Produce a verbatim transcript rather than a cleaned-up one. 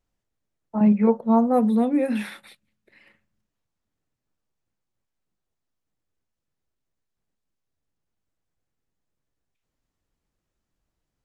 Ay yok vallahi bulamıyorum.